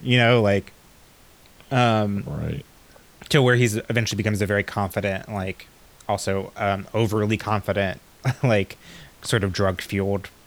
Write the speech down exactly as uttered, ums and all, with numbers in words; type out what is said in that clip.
you know, like, um, right. to where he's eventually becomes a very confident, like, also um, overly confident, like, sort of drug fueled